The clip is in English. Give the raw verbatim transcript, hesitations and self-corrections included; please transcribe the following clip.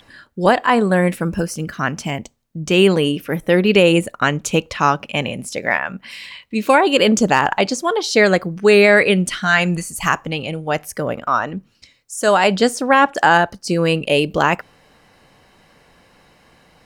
What I learned from posting content daily for thirty days on TikTok and Instagram. Before I get into that, I just want to share like where in time this is happening and what's going on. So I just wrapped up doing a Black